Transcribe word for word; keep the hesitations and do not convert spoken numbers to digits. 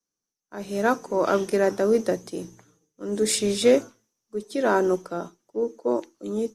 Aherako abwira Dawidi ati “Undushije gukiranuka kuko unyitayeho